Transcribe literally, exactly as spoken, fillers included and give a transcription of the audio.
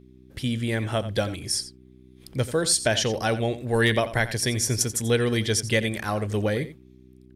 P V M Hub Dummies. The first special I won't worry about practicing since it's literally just getting out of the way.